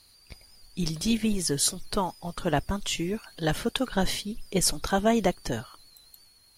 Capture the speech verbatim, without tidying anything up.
Il divise son temps entre la peinture, la photographie et son travail d'acteur.